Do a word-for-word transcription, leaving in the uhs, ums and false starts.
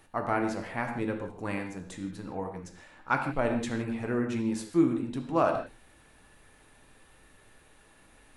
Our bodies are half made up of glands and tubes and organs, occupied in turning heterogeneous food into blood.